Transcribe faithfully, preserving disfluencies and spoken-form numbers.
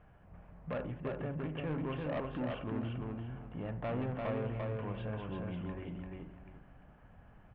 But if the temperature goes up too slowly, the entire firing process will be delayed.